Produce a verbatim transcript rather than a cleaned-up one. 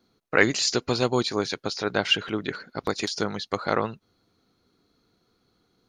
Правительство позаботилось о пострадавших людях, оплатив стоимость похорон.